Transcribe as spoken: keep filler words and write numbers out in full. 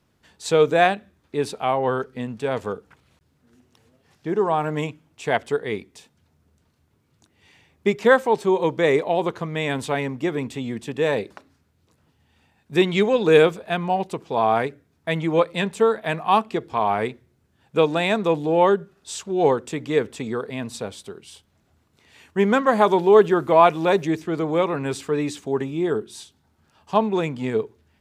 So that is our endeavor. Deuteronomy chapter eight. Be careful to obey all the commands I am giving to you today. Then you will live and multiply, and you will enter and occupy the land the Lord swore to give to your ancestors. Remember how the Lord your God led you through the wilderness for these forty years, humbling you